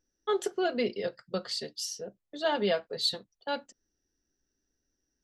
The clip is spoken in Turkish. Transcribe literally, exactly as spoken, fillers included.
Mantıklı bir yak- bakış açısı. Güzel bir yaklaşım. Takdir